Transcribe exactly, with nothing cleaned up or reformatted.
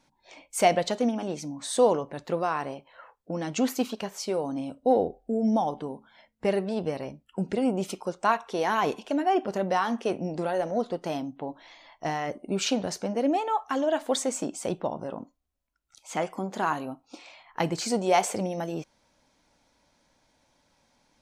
Se abbracciate il minimalismo solo per trovare una giustificazione o un modo per vivere un periodo di difficoltà che hai e che magari potrebbe anche durare da molto tempo, eh, riuscendo a spendere meno, allora forse sì, sei povero. Se al contrario hai deciso di essere minimalista,